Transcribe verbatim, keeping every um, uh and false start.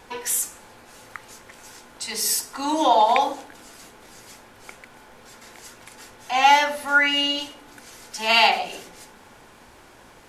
to school every day.